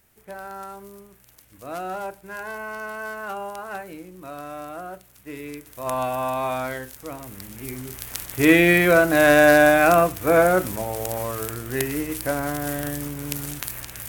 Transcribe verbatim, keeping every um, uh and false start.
come, but now I must depart from you to an evermore return.